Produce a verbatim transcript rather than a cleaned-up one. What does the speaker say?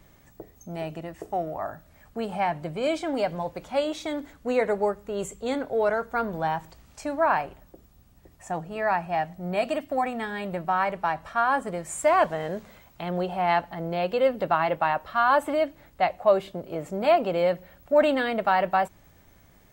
negative four. We have division, we have multiplication. We are to work these in order from left to right. So here I have negative forty-nine divided by positive seven, and we have a negative divided by a positive. That quotient is negative. forty-nine divided by